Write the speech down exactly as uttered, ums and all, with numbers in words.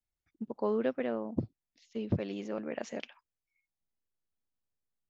un poco duro, pero estoy feliz de volver a hacerlo.